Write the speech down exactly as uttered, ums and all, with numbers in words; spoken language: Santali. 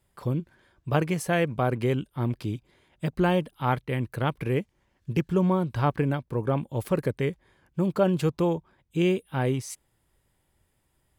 ᱠᱷᱚᱱ ᱵᱟᱨᱜᱮᱥᱟᱭ ᱵᱟᱨᱜᱮᱞ ᱟᱢᱠᱤ ᱮᱯᱞᱟᱭᱮᱰ ᱟᱨᱴ ᱮᱱᱰ ᱠᱨᱟᱯᱷᱴ ᱨᱮ ᱰᱤᱯᱞᱳᱢᱟ ᱫᱷᱟᱯ ᱨᱮᱱᱟᱜ ᱯᱨᱳᱜᱨᱟᱢ ᱚᱯᱷᱟᱨ ᱠᱟᱛᱮ ᱱᱚᱝᱠᱟᱱ ᱡᱷᱚᱛᱚ ᱮ ᱟᱭ